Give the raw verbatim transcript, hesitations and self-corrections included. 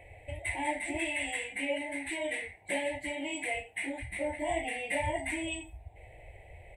আজি বেলুন চড়ি চল চলে যাই উপকারী রাজি।